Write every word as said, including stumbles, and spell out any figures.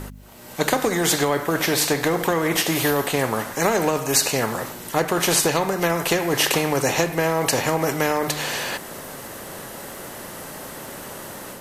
A couple years ago I purchased a GoPro H D Hero camera, and I love this camera. I purchased the helmet mount kit, which came with a head mount, a helmet mount,